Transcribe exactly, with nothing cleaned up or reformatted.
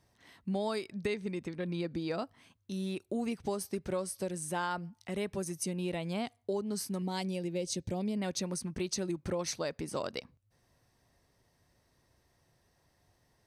Moj definitivno nije bio i uvijek postoji prostor za repozicioniranje, odnosno manje ili veće promjene, o čemu smo pričali u prošloj epizodi.